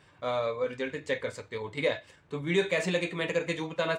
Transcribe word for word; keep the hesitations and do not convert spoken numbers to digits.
Result check कर सकते हो, ठीक है। तो वीडियो कैसी लगी कमेंट करके जो बताना